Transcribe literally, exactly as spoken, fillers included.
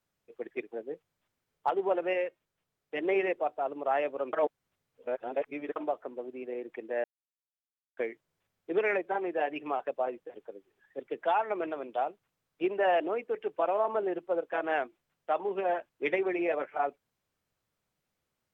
ஏற்படுத்தியிருக்கிறது. அதுபோலவே சென்னையிலே பார்த்தாலும் ராயபுரம், விரும்பாக்கம் பகுதியிலே இருக்கின்ற இவர்களைத்தான் இது அதிகமாக பாதித்திருக்கிறது. இதற்கு காரணம் என்னவென்றால், இந்த நோய் தொற்று பரவாமல் இருப்பதற்கான சமூக இடைவெளியை அவர்களால்